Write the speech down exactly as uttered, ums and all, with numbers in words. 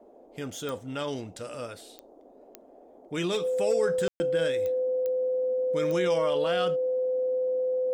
himself known to us. We look forward to the day when we are allowed